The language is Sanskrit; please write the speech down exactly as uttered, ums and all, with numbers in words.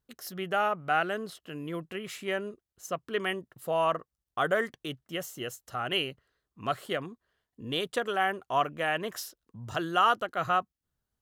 Maxvida balanced nutrition supplement for adult इत्यस्य स्थाने मह्यं नेचर्ल्याण्ड् आर्गानिक्स् भल्लातकः